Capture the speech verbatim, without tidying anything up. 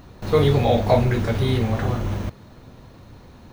ช่วงนี้ผมออกกองดึกกับพี่ผมขอโทษ